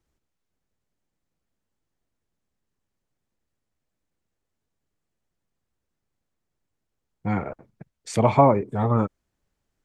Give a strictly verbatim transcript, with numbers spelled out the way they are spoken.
آه، الصراحه يعني انا